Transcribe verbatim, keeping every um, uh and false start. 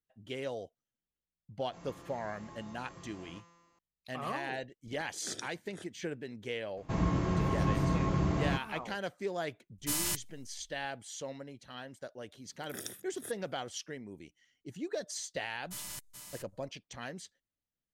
Gale bought the farm and not Dewey, and oh. had yes, I think it should have been Gale to get it. Yeah, wow. I kind of feel like Dewey's been stabbed so many times that like he's kind of. Here's the thing about a Scream movie: if you get stabbed like a bunch of times,